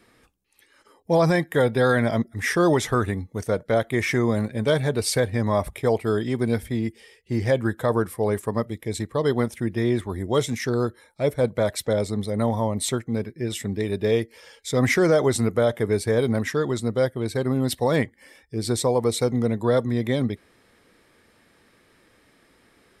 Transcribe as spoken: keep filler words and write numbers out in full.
Well, I think uh, Darren, I'm, I'm sure, was hurting with that back issue, and, and that had to set him off kilter, even if he, he had recovered fully from it, because he probably went through days where he wasn't sure. I've had back spasms. I know how uncertain it is from day to day. So I'm sure that was in the back of his head, and I'm sure it was in the back of his head when he was playing. Is this all of a sudden going to grab me again?